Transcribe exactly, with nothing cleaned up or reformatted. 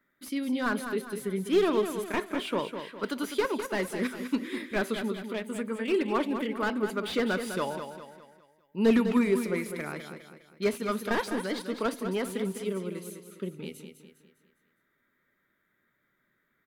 все нюансы, то есть ты сориентировался, страх прошел. Вот эту схему, кстати, раз уж мы про это заговорили, можно перекладывать вообще на все. На любые свои страхи. Если вам страшно, значит, вы просто не сориентировались в предмете.